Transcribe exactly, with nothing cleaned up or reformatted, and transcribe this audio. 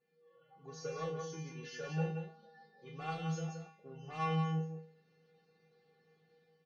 gusaba gusubirishamo imanza ku mpamvu